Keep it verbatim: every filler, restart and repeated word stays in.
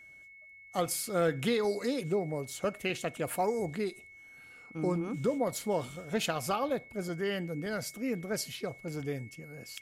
als äh, G O E damals, heute heißt das ja V O G. Mhm. Und damals war Richard Sarlet Präsident und der ist dreiunddreißig Jahre Präsident gewesen.